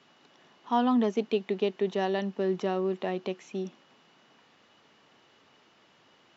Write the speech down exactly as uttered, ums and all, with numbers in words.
how long does it take to get to Jalan Pelajau by taxi